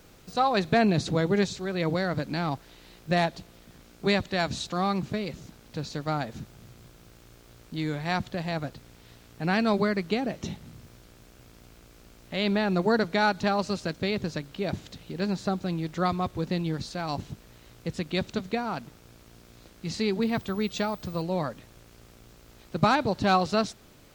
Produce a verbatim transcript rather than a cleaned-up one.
It's always been this way. We're just really aware of it now, that we have to have strong faith to survive. You have to have it. And I know where to get it. Amen. The Word of God tells us that faith is a gift. It isn't something you drum up within yourself. It's a gift of God. You see, we have to reach out to the Lord. The Bible tells us